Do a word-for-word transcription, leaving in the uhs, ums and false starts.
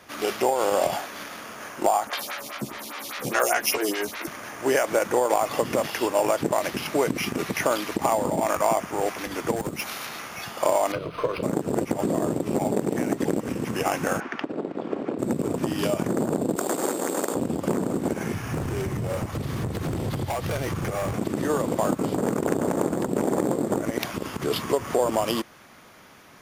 the door uh, lock. And they're actually, we have that door lock hooked up to an electronic switch that turns the power on and off for opening the doors. Uh, and of course, like conventional cars, it's all mechanical behind there. But the, uh, the uh, authentic uh, Euro parts, just look for them on eBay.